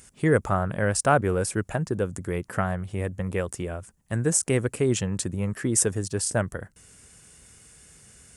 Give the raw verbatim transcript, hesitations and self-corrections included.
Hereupon Aristobulus repented of the great crime he had been guilty of, and this gave occasion to the increase of his distemper.